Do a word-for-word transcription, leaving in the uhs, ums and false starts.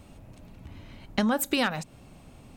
And let's be honest,